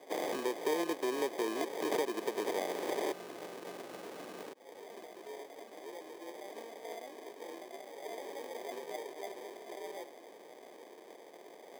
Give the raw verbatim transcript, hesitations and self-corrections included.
இந்த கோயிலுக்கு உள்ளே போய் பூசாரி கிட்ட போடுறாங்க.